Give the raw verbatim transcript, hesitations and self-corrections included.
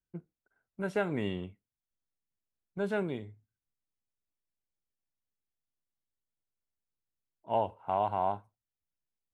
那像你，那像你，哦，好啊，好啊。